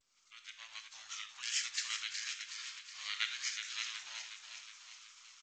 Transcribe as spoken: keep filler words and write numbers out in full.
Le débat maintenant se positionne sur la lex. Euh, la lex, vous allez le voir.